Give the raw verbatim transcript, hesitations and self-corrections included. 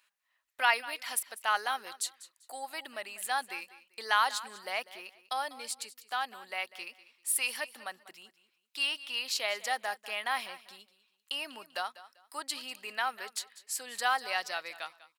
Private ਹਸਪਤਾਲਾਂ ਵਿੱਚ Covid ਮਰੀਜ਼ਾਂ ਦੇ ਇਲਾਜ ਨੂੰ ਲੈ ਕੇ ਅਨਿਸ਼ਚਿਤਤਾ ਨੂੰ ਲੈ ਕੇ ਸਿਹਤ ਮੰਤਰੀ ਕੇ ਕੇ ਸ਼ੈਲਜਾ ਦਾ ਕਹਿਣਾ ਹੈ ਕਿ ਇਹ ਮੁੱਦਾ ਕੁੱਝ ਹੀ ਦਿਨਾਂ ਵਿੱਚ ਸੁਲਝਾ ਲਿਆ ਜਾਵੇਗਾ।